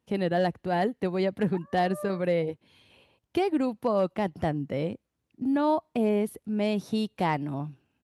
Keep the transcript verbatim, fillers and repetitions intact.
general actual, te voy a preguntar sobre ¿qué grupo o cantante no es mexicano?